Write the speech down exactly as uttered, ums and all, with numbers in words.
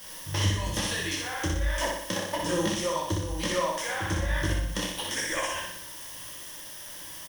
New York, New York.